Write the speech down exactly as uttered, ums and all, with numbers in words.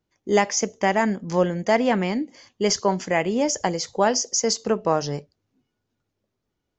L'acceptaran voluntàriament les confraries a les quals se's propose.